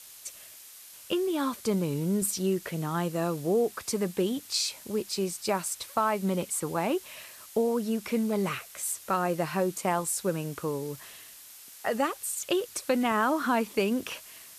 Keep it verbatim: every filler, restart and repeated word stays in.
In the afternoons, you can either walk to the beach, which is just five minutes away, or you can relax by the hotel swimming pool. That's it for now, I think.